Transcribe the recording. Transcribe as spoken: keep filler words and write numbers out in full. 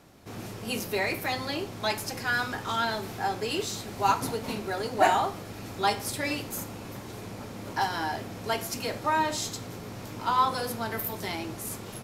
He's very friendly, likes to come on a, a leash, walks with you really well, likes treats, uh, likes to get brushed, all those wonderful things.